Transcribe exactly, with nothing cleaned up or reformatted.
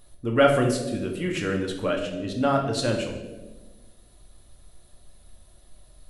The reference to the future in this question is not essential.